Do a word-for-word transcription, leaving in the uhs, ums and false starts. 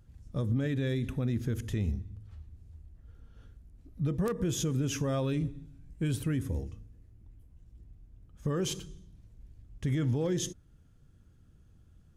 of May Day twenty fifteen. The purpose of this rally is threefold. First, to give voice